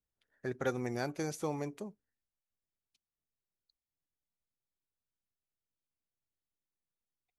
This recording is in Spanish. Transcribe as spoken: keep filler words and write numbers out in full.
El predominante en este momento,